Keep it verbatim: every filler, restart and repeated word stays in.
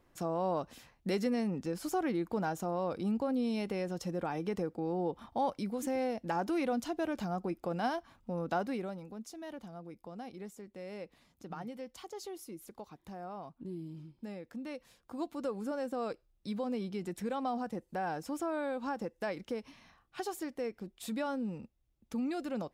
내지는 이제 소설을 읽고 나서 인권위에 대해서 제대로 알게 되고 어 이곳에 나도 이런 차별을 당하고 있거나 뭐 나도 이런 인권 침해를 당하고 있거나 이랬을 때 이제 많이들 찾으실 수 있을 것 같아요. 네. 네. 근데 그것보다 우선해서 이번에 이게 이제 드라마화 됐다, 소설화 됐다 이렇게 하셨을 때 그 주변 동료들은